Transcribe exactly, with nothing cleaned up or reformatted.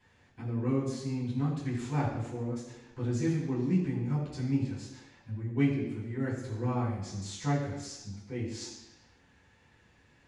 And the road seemed not to be flat before us, but as if it were leaping up to meet us, and we waited for the earth to rise and strike us in the face.